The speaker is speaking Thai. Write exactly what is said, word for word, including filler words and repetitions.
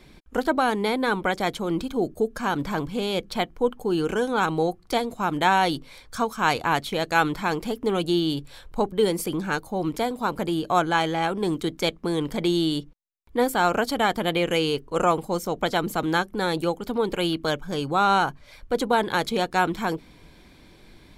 รัฐบาลแนะนำประชาชนที่ถูกคุกคามทางเพศแชทพูดคุยเรื่องลามกแจ้งความได้เข้าข่ายอาชญากรรมทางเทคโนโลยีพบเดือนสิงหาคมแจ้งความคดีออนไลน์แล้ว หนึ่งจุดเจ็ด หมื่นคดีนางสาวรัชดาธนเดเรกรองโฆษกประจำสำนักนายกรัฐมนตรีเปิดเผยว่าปัจจุบันอาชญากรรมทาง